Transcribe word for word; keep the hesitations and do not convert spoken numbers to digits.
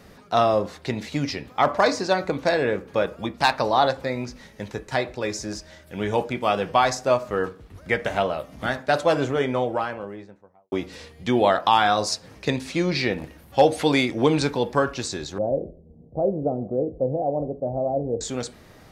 of confusion. Our prices aren't competitive, but we pack a lot of things into tight places, and we hope people either buy stuff or get the hell out, right? That's why there's really no rhyme or reason for how we do our aisles. Confusion, hopefully whimsical purchases, right? Prices aren't great, but hey, I want to get the hell out of here as soon as